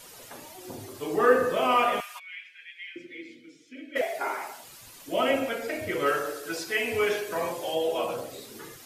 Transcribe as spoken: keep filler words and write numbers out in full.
The word the implies that it is a specific type, one in particular distinguished from all others.